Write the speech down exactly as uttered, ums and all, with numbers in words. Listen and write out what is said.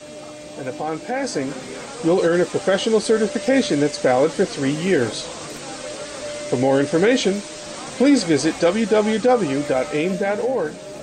And upon passing, you'll earn a professional certification that's valid for three years. For more information, please visit w w w dot aim dot org